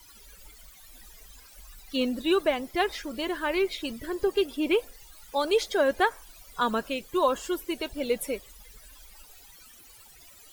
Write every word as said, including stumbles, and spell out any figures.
কেন্দ্রীয় ব্যাংকটার সুদের হারের সিদ্ধান্তকে ঘিরে অনিশ্চয়তা আমাকে একটু অস্বস্তিতে ফেলেছে।